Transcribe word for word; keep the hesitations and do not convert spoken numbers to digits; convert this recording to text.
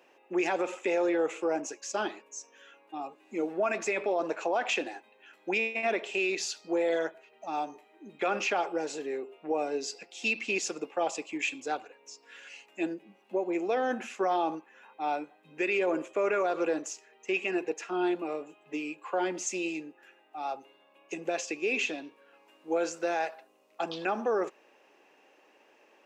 we have a failure of forensic science. Uh, you know, one example on the collection end, we had a case where um, gunshot residue was a key piece of the prosecution's evidence. And what we learned from uh, video and photo evidence taken at the time of the crime scene um, investigation was that a number of